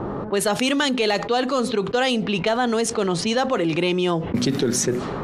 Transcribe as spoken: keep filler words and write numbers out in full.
pues afirman que la actual constructora implicada no es conocida por el gremio. Quito el set